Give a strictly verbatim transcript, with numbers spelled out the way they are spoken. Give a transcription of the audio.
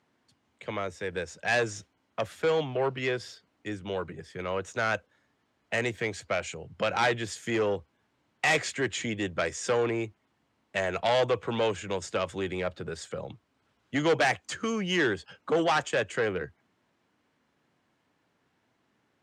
come on, say this. As a film, Morbius is Morbius. You know, it's not anything special. But I just feel extra cheated by Sony and all the promotional stuff leading up to this film. You go back two years, go watch that trailer.